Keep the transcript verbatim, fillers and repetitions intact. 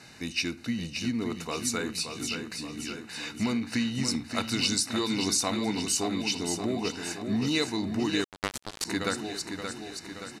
и черты единого Творца и Вседержителя мира. Монотеизм, отождествленного с Амоном солнечного бога, не был более